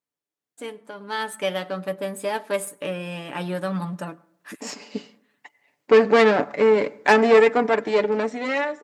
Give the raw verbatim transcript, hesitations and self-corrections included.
Siento más que la competencia, pues, eh, ayuda un montón. Sí. Pues bueno, eh, Andy, yo te compartí algunas ideas